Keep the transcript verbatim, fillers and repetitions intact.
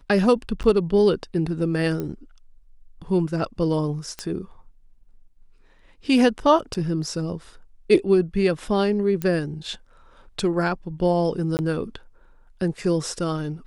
I hope to put a bullet into the man whom that belongs to. He had thought to himself it would be a fine revenge to wrap a ball in the note and kill Stein